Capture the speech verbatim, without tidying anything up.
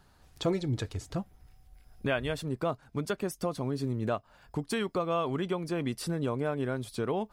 정의진 문자캐스터. 네, 안녕하십니까. 문자캐스터 정의진입니다. 국제유가가 우리 경제에 미치는 영향이란 주제로